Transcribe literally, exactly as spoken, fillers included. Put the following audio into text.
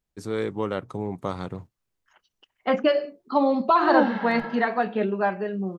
Eso de volar como un pájaro. Es que como un pájaro tú puedes ir a cualquier lugar del mundo.